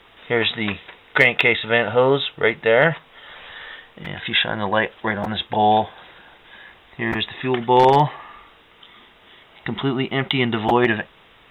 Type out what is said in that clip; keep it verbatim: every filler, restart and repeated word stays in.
Here's the crankcase vent hose right there. And if you shine the light right on this bowl, here's the fuel bowl, completely empty and devoid of